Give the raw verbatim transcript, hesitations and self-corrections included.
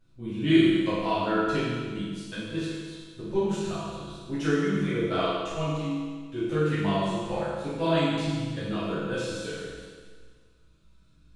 We live upon their tender meats and biscuits. The post houses, which are usually about twenty to thirty miles apart, supplying tea and other necessaries.